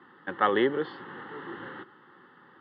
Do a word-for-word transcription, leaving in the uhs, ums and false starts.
cinquenta libras.